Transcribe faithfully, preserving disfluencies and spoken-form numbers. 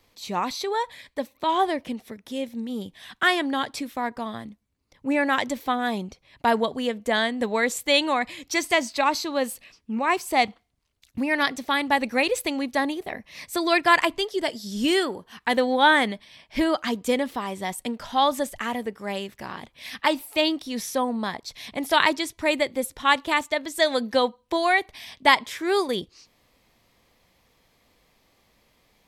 Joshua, the Father can forgive me. I am not too far gone. We are not defined by what we have done, the worst thing, or just as Joshua's wife said, we are not defined by the greatest thing we've done either. So Lord God, I thank you that you are the one who identifies us and calls us out of the grave, God. I thank you so much. And so I just pray that this podcast episode will go forth, that truly